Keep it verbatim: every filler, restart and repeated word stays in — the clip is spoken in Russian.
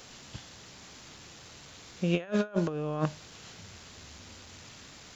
Я забыла.